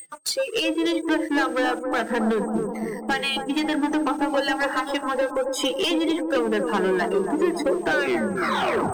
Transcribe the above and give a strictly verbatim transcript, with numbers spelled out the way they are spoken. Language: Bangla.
এই জিনিসগুলো আসলে আমরা প্রাধান্য দিই, মানে নিজেদের মতো কথা বললে আমরা হাসি মজা করছি, এই জিনিসগুলো আমাদের ভালো লাগে, বুঝেছো?